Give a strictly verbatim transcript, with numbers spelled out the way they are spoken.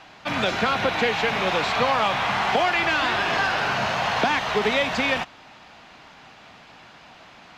The competition with a score of forty-nine. Back with the A T and